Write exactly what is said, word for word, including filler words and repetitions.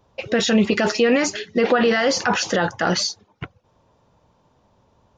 personificaciones de cualidades abstractas.